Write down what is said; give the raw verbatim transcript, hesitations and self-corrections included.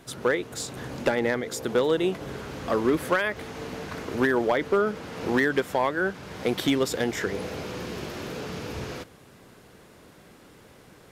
brakes, dynamic stability, a roof rack, rear wiper, rear defogger, and keyless entry.